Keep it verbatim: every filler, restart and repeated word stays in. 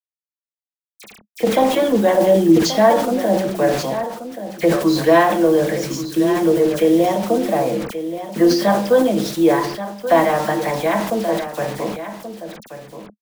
Que saque el lugar de luchar contra tu cuerpo, de juzgarlo, de resistirlo, de pelear contra él, de usar tu energía para batallar contra tu cuerpo.